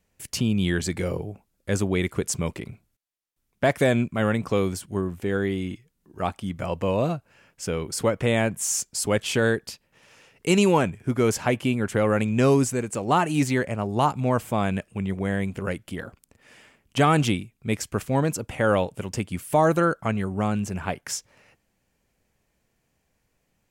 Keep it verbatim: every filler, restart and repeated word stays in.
fifteen years ago as a way to quit smoking. Back then, my running clothes were very Rocky Balboa. So sweatpants, sweatshirt. Anyone who goes hiking or trail running knows that it's a lot easier and a lot more fun when you're wearing the right gear. Janji makes performance apparel that'll take you farther on your runs and hikes.